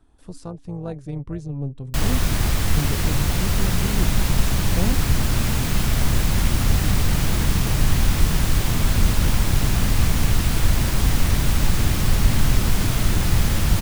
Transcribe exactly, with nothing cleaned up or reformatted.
for something like the imprisonment of guilt and the execution of belief. Okay?